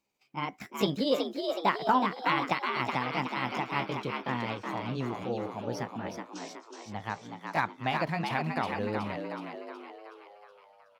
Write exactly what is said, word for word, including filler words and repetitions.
นะสิ่งที่จะต้องอาจจะอาจจะกันอาจจะกลายเป็นจุดตายของนิวโคของบริษัทใหม่นะครับกับแม้กระทั่งแชมป์เก่าเดิมเนี่ย